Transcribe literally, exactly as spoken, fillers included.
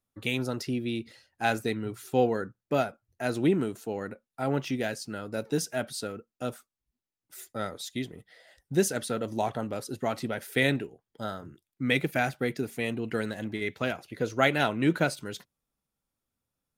games on T V as they move forward. But as we move forward, I want you guys to know that this episode of, uh, excuse me, this episode of Locked On Buffs is brought to you by FanDuel. Um, make a fast break to the FanDuel during the N B A playoffs, because right now, new customers